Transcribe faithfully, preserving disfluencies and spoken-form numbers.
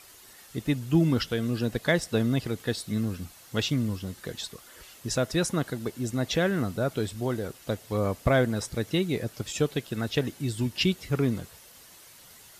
И ты думаешь, что им нужно это качество, а им нахер это качество не нужно. Вообще не нужно это качество. И, соответственно, как бы изначально, да, то есть более так правильная стратегия, это все-таки вначале изучить рынок.